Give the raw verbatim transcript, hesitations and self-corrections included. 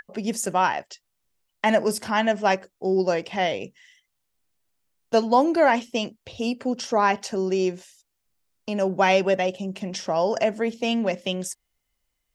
but you've survived. And it was kind of like all okay. The longer I think people try to live in a way where they can control everything, where things